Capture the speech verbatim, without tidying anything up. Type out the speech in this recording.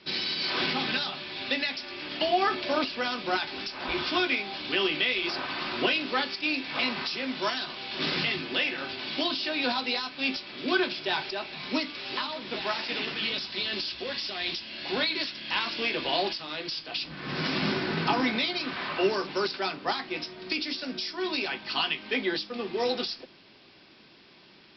Coming up, the next four first-round brackets, including Willie Mays, Wayne Gretzky, and Jim Brown. And later, we'll show you how the athletes would have stacked up without the bracket of E S P N Sports Science Greatest Athlete of All Time special. Our remaining four first-round brackets feature some truly iconic figures from the world of sports.